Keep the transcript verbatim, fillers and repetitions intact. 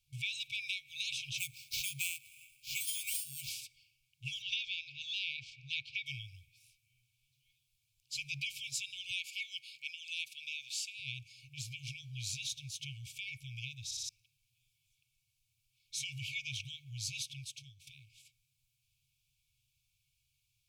developing that relationship so that here on earth, you're living a life like heaven on earth. So the difference in your life here and your life on the other side is there's no resistance to your faith on the other side. So over here, there's great resistance to your faith.